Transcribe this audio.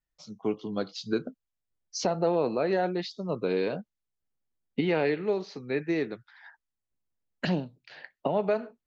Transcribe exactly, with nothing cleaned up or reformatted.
kurtulmak için dedim. Sen de vallahi yerleştin adaya. İyi hayırlı olsun ne diyelim. Ama ben